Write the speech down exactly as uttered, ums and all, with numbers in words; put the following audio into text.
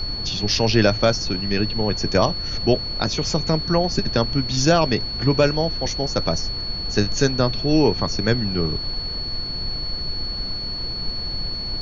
ils ont changé la face numériquement, et cetera. Bon, ah, sur certains plans, c'était un peu bizarre, mais globalement, franchement, ça passe. Cette scène d'intro, enfin, c'est même une